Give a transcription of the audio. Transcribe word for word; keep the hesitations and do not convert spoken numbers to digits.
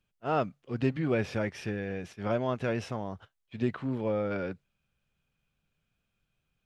Ah, au début, ouais, c'est vrai que c'est c'est vraiment intéressant, hein. Tu découvres, euh,